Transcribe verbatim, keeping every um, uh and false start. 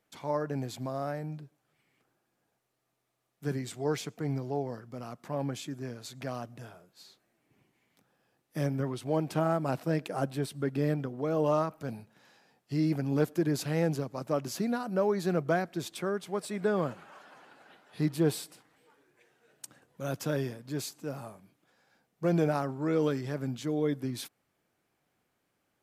his heart and his mind that he's worshiping the Lord. But I promise you this, God does. And there was one time I think I just began to well up, and he even lifted his hands up. I thought, does he not know he's in a Baptist church? What's he doing? He just, but I tell you, just, um, Brenda and I really have enjoyed these